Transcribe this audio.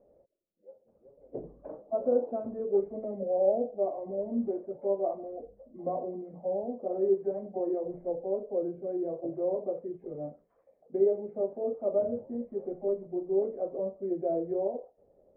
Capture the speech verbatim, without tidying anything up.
پس از چند قشون موآب و امون به اتفاق معونی‌ها برای جنگ با یهوشافاط پادشاه یهودا بسیج شدند. به یهوشافاط خبر رسید که سپاهی بزرگ از آن سوی دریا